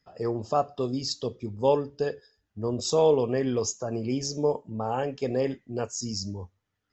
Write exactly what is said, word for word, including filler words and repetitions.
È un fatto visto più volte non solo nello stalinismo ma anche nel nazismo.